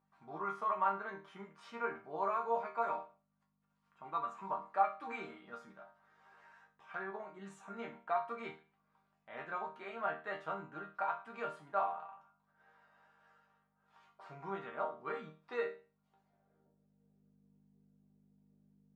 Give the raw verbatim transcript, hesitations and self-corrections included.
물을 썰어 만드는 김치를 뭐라고 할까요? 정답은 삼 번 깍두기 였습니다. 팔공일삼 님 깍두기. 애들하고 게임할 때 전 늘 깍두기였습니다. 궁금해지네요. 왜 이때